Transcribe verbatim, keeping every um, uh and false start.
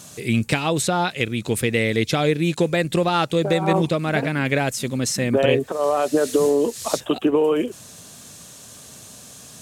in causa Enrico Fedele. Ciao Enrico, ben trovato e Ciao. benvenuto a Maracanã, grazie come sempre. Ben trovati a, do- a tutti voi.